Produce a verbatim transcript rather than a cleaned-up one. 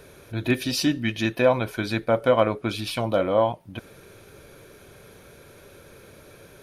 Le déficit budgétaire ne faisait pas peur à l'opposition d'alors. De...